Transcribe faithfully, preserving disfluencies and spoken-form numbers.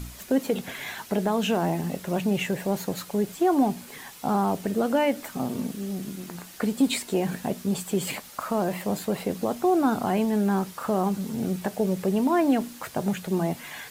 Аристотель, продолжая эту важнейшую философскую тему, предлагает критически отнестись к философии Платона, а именно к такому пониманию, к тому, что мы